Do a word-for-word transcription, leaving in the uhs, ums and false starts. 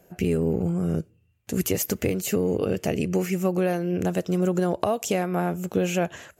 bił dwudziestu pięciu talibów i w ogóle nawet nie mrugnął okiem, a w ogóle, że